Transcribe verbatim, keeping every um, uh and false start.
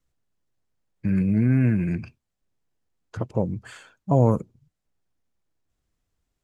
อืมครับผมโอ้